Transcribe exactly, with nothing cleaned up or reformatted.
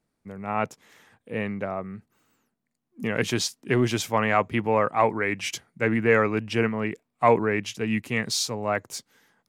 they're not. And, um, you know, it's just, it was just funny how people are outraged. That they are legitimately outraged that you can't select